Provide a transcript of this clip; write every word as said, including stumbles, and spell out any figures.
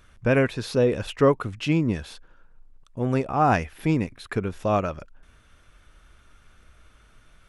Better to say a stroke of genius. Only I, Phoenix, could have thought of it.